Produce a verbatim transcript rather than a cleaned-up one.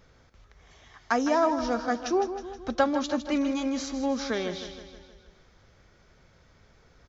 А я уже хочу, потому что ты меня не слушаешь.